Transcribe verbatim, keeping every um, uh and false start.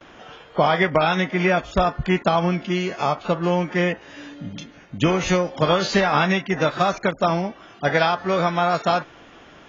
को आगे बढ़ाने के लिए आप सबकी ताउन की, आप सब लोगों के जोश और खरोश से आने की दरख्वास्त करता हूं। अगर आप लोग हमारा साथ